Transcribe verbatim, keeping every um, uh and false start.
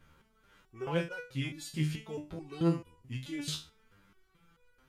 não é daqueles que ficam pulando e que